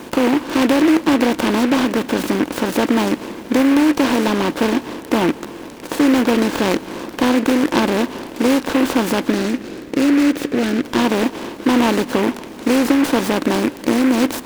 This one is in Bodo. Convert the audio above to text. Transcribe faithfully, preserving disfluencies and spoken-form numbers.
खौ हादरनि आद्रा थानाय बाहागोफोरजों सरजाबनाय दोंनै गाहाय लामाफोर दं। श्रीनगरनिफ्राय कारगिल आरो लेहखौ सरजाबनाय एन एच वान आरो मानालीखौ लेहजों सरजाबनाय एन एच